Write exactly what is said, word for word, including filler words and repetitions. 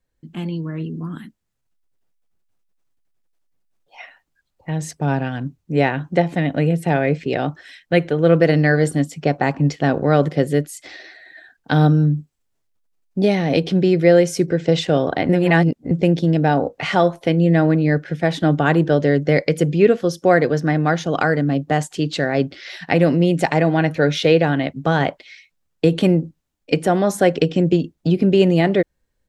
anywhere you want. Yeah, that's spot on. Yeah, definitely. It's how I feel. Like the little bit of nervousness to get back into that world, because it's, um, yeah, it can be really superficial. And I mean, I'm thinking about health, and, you know, when you're a professional bodybuilder, there, it's a beautiful sport. It was my martial art and my best teacher. I, I don't mean to, I don't want to throw shade on it, but it can, it's almost like it can be, you can be in the under